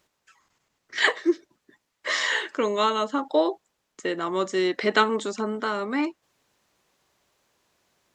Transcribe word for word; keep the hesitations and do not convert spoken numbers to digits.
그런 거 하나 사고 이제 나머지 배당주 산 다음에